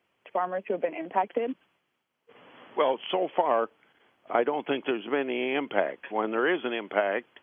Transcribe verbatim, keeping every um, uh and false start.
farmers who have been impacted? Well, so far, I don't think there's been any impact. When there is an impact,